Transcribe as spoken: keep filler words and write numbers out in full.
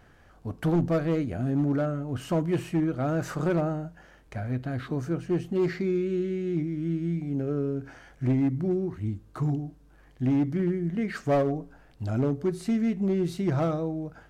Au tourne-pareil, à un moulin, au son bien sûr, à un frelin, car est un chauffeur sur ce néchine. Les bourricots, les buts, les chevaux, n'allons pas de si vite ni si haut,